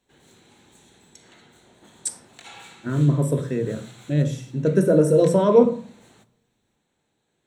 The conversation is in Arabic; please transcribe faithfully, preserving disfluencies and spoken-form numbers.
يا عم حصل خير يعني، ماشي، انت بتسأل اسئلة صعبة.